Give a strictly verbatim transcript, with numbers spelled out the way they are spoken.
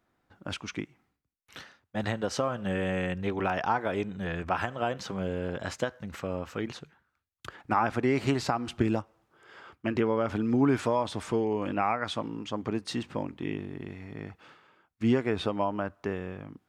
at skulle ske. Man henter så en øh, Nikolaj Agger ind. Øh, var han regnet som øh, erstatning for, for Ilsø? Nej, for det er ikke helt samme spiller. Men det var i hvert fald muligt for os at få en Agger, som, som på det tidspunkt øh, virkede som om, at, øh,